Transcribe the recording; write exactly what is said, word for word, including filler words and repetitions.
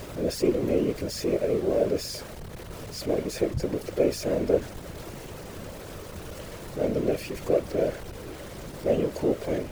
In the ceiling here you can see a wireless smoke detector with the bass sounder. On the left you've got the manual call point